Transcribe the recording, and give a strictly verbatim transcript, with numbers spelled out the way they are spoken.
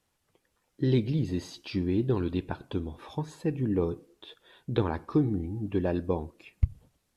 L'église est située dans le département français du Lot, dans la commune de Lalbenque.